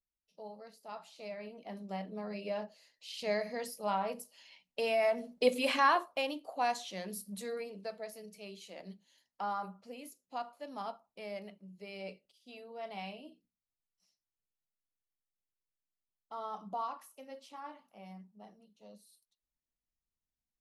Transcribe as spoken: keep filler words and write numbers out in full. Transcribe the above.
over, stop sharing, and let Maria share her slides. And if you have any questions during the presentation, um, please pop them up in the Q and A uh, box in the chat. And let me just